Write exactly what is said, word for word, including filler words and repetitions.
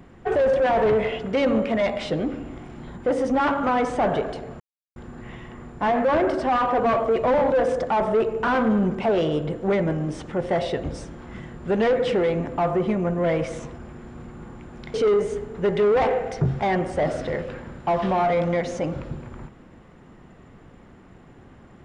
This rather dim connection, this is not my subject. I'm going to talk about the oldest of the unpaid women's professions, the nurturing of the human race, which is the direct ancestor of modern nursing.